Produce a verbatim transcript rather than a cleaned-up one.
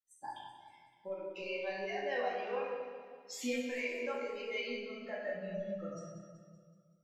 Porque en realidad Nueva York siempre es lo que viene ahí, nunca termina de conocer.